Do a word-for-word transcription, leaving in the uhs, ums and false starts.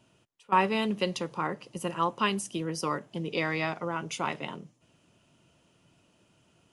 Tryvann Vinterpark is an alpine ski resort in the area around Tryvann.